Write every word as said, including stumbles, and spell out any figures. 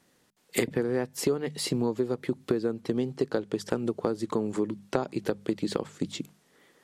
e per reazione si muoveva più pesantemente calpestando quasi con voluttà i tappeti soffici.